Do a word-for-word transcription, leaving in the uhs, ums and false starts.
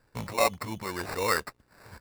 Club Cooper Resort.